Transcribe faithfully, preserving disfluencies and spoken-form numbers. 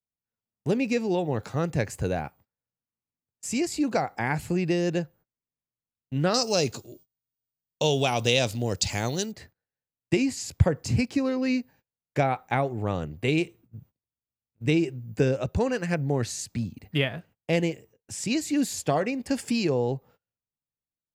Let me give a little more context to that. C S U got athleted, not like, oh, wow, they have more talent. They particularly got outrun. They, they, the opponent had more speed. Yeah. And it, C S U is starting to feel